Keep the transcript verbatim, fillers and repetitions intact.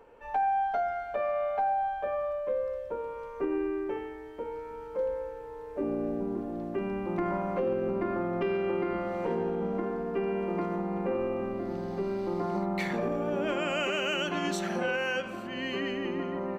Care is heavy